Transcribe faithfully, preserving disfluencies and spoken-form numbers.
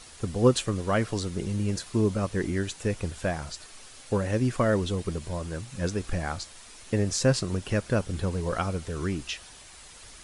The bullets from the rifles of the Indians flew about their ears thick and fast, for a heavy fire was opened upon them as they passed, and incessantly kept up until they were out of their reach.